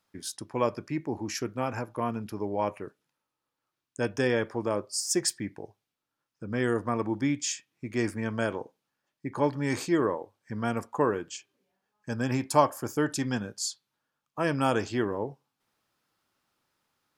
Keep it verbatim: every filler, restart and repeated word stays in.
to pull out the people who should not have gone into the water. That day I pulled out six people. The mayor of Malibu Beach, he gave me a medal. He called me a hero, a man of courage. And then he talked for thirty minutes. I am not a hero.